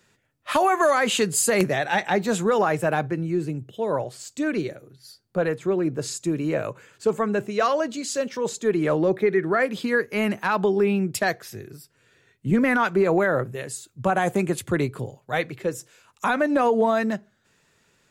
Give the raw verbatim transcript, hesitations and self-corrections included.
However, I should say that. I, I just realized that I've been using plural studios, but it's really the studio. So from the Theology Central studio located right here in Abilene, Texas, you may not be aware of this, but I think it's pretty cool, right? Because I'm a no one.